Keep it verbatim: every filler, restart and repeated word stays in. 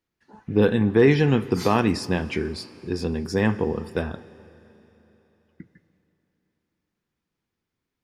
The Invasion of the Body Snatchers is an example of that.